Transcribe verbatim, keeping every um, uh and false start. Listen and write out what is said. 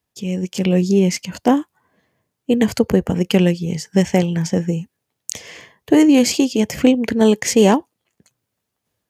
και δικαιολογίες και αυτά, είναι αυτό που είπα, δικαιολογίες, δεν θέλει να σε δει. Το ίδιο ισχύει και για τη φίλη μου την Αλεξία,